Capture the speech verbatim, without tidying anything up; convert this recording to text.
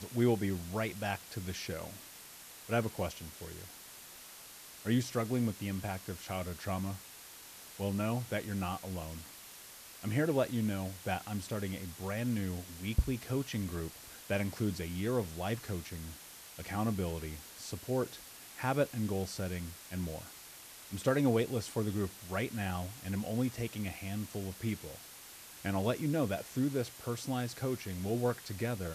We will be right back to the show. But I have a question for you. Are you struggling with the impact of childhood trauma? Well, know that you're not alone. I'm here to let you know that I'm starting a brand new weekly coaching group that includes a year of live coaching, accountability, support, habit and goal setting, and more. I'm starting a waitlist for the group right now, and I'm only taking a handful of people. And I'll let you know that through this personalized coaching, we'll work together